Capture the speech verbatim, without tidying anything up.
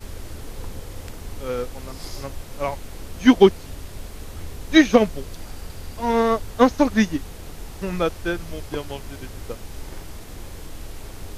Euh, on a, on a, alors, du rôti, du jambon, un, un sanglier. On a tellement bien mangé des pizzas.